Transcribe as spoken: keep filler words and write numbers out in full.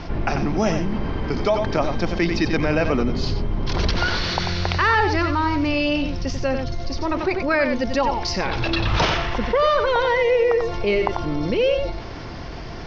And when the Doctor defeated the Malevolence. Oh, don't mind me. Just uh, just want a quick word with the Doctor. Surprise! It's me.